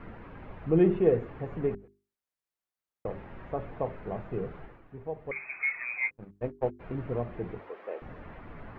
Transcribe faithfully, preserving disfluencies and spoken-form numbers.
Malaysia has selected such talks last year before Bangkok interrupted the protest.